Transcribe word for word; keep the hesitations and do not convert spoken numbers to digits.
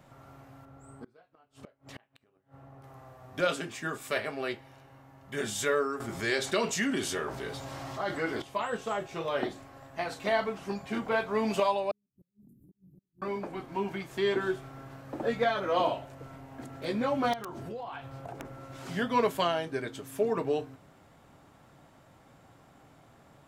Is that not spectacular? Doesn't your family deserve this? Don't you deserve this? My goodness, Fireside Chalets has cabins from two bedrooms all the way rooms with movie theaters. They got it all. And no matter what, you're going to find that it's affordable